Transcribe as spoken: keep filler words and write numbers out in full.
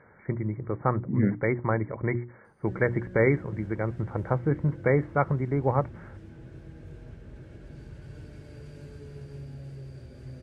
Ich finde die nicht interessant. Und mhm. Space meine ich auch nicht so Classic Space und diese ganzen fantastischen Space-Sachen, die Lego hat.